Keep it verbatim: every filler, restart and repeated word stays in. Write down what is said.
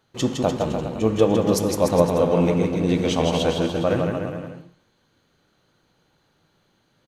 চুপ থাকতাম না, জোর জবরদস্তি কথাবার্তা বললে কিন্তু নিজেকে সমস্যায় ফেলতে পারেন।